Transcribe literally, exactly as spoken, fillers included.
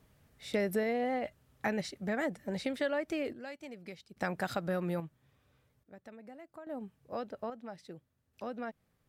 שזה, אנש, באמת, אנשים שלא הייתי, לא הייתי נפגשת איתם ככה ביום יום. ואתה מגלה כל יום עוד, עוד משהו, עוד משהו.